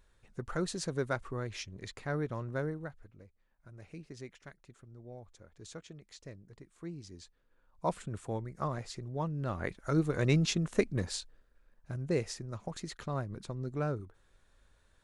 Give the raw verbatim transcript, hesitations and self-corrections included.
The process of evaporation is carried on very rapidly, and the heat is extracted from the water to such an extent that it freezes, often forming ice in one night over an inch in thickness, and this in the hottest climates on the globe.